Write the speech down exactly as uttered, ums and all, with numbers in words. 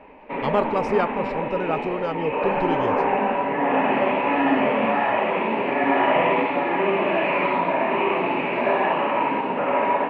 আমার ক্লাসে আপনার সন্তানের আচরণে আমি অত্যন্ত রেগে আছি।